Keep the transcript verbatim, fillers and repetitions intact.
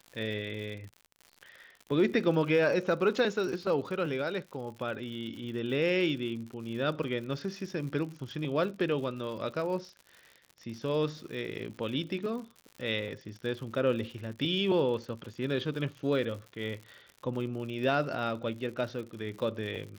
Eh, Porque viste como que se aprovecha esos, esos agujeros legales como para, y, y de ley y de impunidad, porque no sé si es en Perú funciona igual, pero cuando acá vos, si sos eh, político, eh, si tenés un cargo legislativo o sos presidente, yo tenés fueros, que como inmunidad a cualquier caso de, co- de,